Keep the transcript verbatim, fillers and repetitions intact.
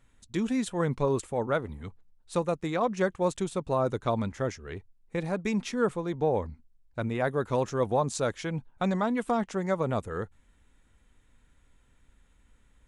Duties were imposed for revenue, so that the object was to supply the common treasury. It had been cheerfully borne, and the agriculture of one section and the manufacturing of another